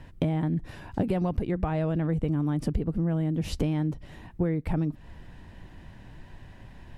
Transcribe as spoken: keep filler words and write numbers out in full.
And again, we'll put your bio and everything online so people can really understand where you're coming from.